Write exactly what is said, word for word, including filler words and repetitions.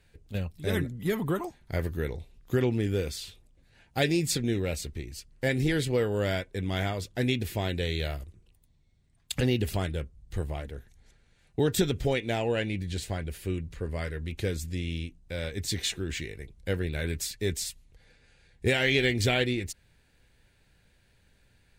Yeah. You, got a, you have a griddle? I have a griddle. Griddle me this. I need some new recipes. And here's where we're at in my house. I need to find a, uh, I need to find a provider. We're to the point now where I need to just find a food provider because the uh, it's excruciating every night. It's it's yeah, I get anxiety. It's